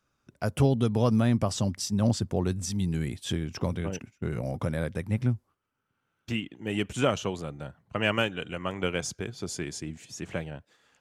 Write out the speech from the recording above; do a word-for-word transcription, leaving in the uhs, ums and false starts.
à tour de bras de même par son petit nom, c'est pour le diminuer. Tu, tu, tu, tu, on connaît la technique, là? Puis, mais il y a plusieurs choses là-dedans. Premièrement, le, le manque de respect, ça, c'est, c'est, c'est flagrant.